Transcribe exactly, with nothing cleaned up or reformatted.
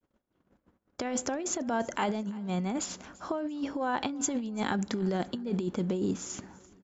There are stories about Adan Jimenez, Hori Hua, and Zarina Abdullah in the database.